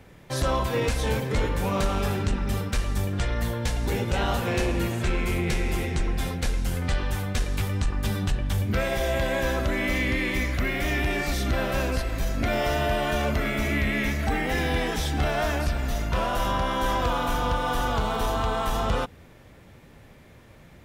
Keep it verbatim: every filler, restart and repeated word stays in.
So it's a good one, without any fear. Merry Christmas, Merry Christmas. Ah.